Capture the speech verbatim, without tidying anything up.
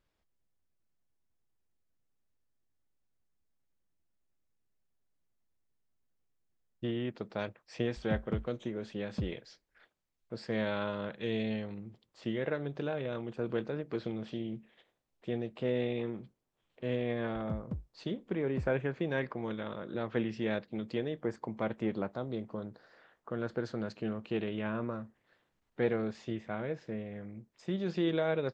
Sí, total. Sí, estoy de acuerdo contigo, sí, así es. O sea, em, sigue realmente la vida da muchas vueltas y pues uno sí tiene que, eh, ah, sí, priorizarse al final como la, la felicidad que uno tiene y pues compartirla también con, con las personas que uno quiere y ama. Pero sí, ¿sabes? Em, sí, yo sí, la verdad